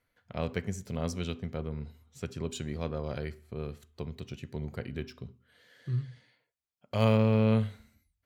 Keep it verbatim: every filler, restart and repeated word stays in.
Ale pekne si to nazveš a tým pádom sa ti lepšie vyhľadáva aj v, v tomto, čo ti ponúka IDčko. Mm. Uh,